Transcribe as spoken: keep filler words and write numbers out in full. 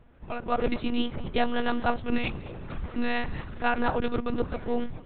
Para keluarga di sini yang menanam talas benek, nah, karena udah berbentuk tepung,